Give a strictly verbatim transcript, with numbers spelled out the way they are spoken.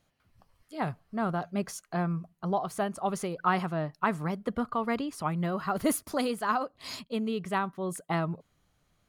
Yeah, no, that makes um, a lot of sense. Obviously, I have a, I've read the book already, so I know how this plays out in the examples. Um,